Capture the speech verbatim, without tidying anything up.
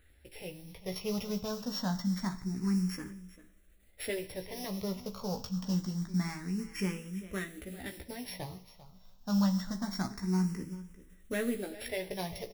the king that he would rebuild a certain chapel at Windsor. So he took a number of the court, including Mary, Jane, Brandon, and myself, and went with us up to London, where we lunched overnight at